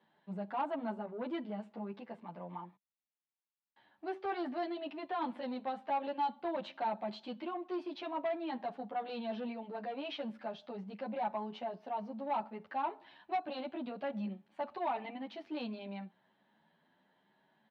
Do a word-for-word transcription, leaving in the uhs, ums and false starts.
заказом на заводе для стройки космодрома. В истории с двойными квитанциями поставлена точка. Почти трем тысячам абонентов управления жильем Благовещенска, что с декабря получают сразу два квитка, в апреле придет один с актуальными начислениями.